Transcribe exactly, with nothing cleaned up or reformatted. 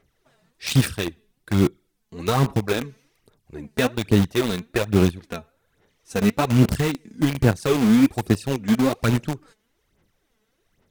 chiffré qu'on a un problème, on a une perte de qualité, on a une perte de résultat. Ça n'est pas montrer une personne ou une profession du doigt, pas du tout.